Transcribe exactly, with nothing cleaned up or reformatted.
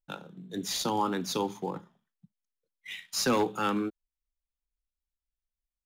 um, and so on and so forth. So um,